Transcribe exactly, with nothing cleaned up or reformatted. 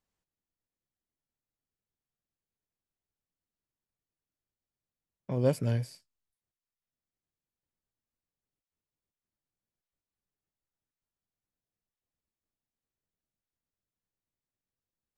Oh, that's nice.